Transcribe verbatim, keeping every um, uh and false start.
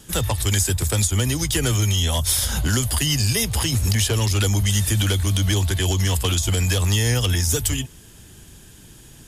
Appartenait cette fin de semaine et week-end à venir. Le prix, les prix du challenge de la mobilité de l'agglo de B ont été remis en fin de semaine dernière. Les ateliers